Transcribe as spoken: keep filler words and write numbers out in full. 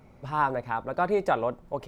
ภาพนะครับแล้วก็ที่จอดรถโอเค